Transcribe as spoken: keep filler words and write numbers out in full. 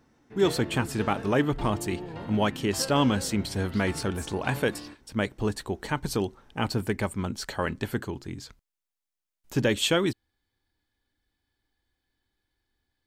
We also chatted about the Labour Party and why Keir Starmer seems to have made so little effort to make political capital out of the government's current difficulties. Today's show is